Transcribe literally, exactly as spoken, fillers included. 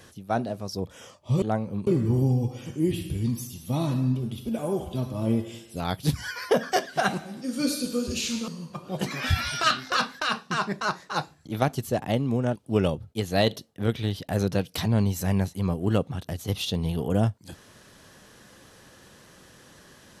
die Wand einfach so lang im Hallo, ich bin's, die Wand, und ich bin auch dabei, sagt. Ihr wüsstet, was ich schon habe. Ihr wart jetzt ja einen Monat Urlaub. Ihr seid wirklich, also das kann doch nicht sein, dass ihr mal Urlaub macht als Selbstständige, oder? Ja.